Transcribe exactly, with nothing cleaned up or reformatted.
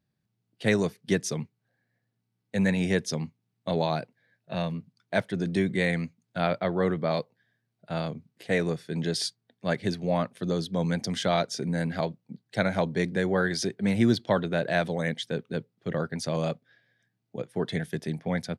Caleb gets them, and then he hits them a lot. Um, after the Duke game, uh, I wrote about uh, Caleb and just like his want for those momentum shots, and then how kind of how big they were. It, I mean, he was part of that avalanche that that put Arkansas up, what, fourteen or fifteen points, I